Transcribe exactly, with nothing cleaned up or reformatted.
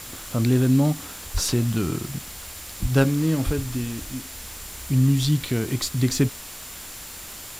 enfin de l'événement, c'est de d'amener en fait des, une musique ex, d'exception